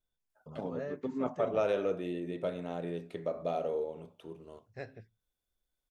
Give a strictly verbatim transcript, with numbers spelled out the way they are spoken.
No, è più torna a forte il parlare allora dei, dei paninari del kebabaro notturno.